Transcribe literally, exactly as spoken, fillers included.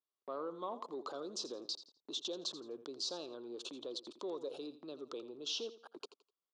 By a remarkable coincidence, this gentleman had been saying only a few days before that he had never been in a shipwreck.